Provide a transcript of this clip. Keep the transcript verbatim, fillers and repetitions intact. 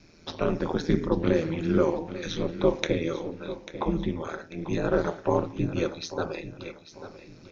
Nonostante questi problemi, Lo esortò Keown a continuare ad inviare rapporti di avvistamenti.